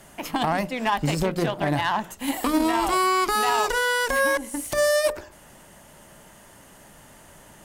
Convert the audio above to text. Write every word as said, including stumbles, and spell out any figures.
All right? Do not you take your children to, out. No, no.